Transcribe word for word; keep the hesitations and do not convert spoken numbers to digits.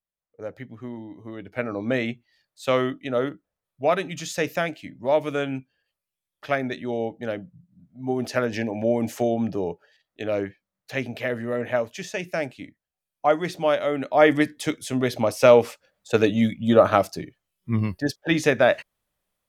They're people who, who are dependent on me. So, you know, why don't you just say thank you rather than claim that you're, you know, more intelligent or more informed or, you know, taking care of your own health? Just say thank you. I risk my own, I ri- took some risk myself so that you, you don't have to. Mm-hmm. Just please say that.